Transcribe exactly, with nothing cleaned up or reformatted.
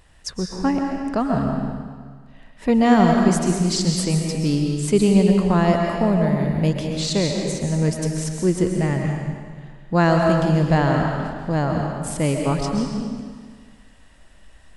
So we're quite gone. For now, Christie's mission seemed to be sitting in a quiet corner and making shirts in the most exquisite manner, while thinking about, well, say botany.